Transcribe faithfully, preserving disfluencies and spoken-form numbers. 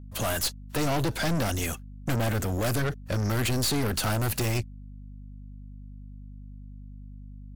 plants. They all depend on you, no matter the weather, emergency, or time of day.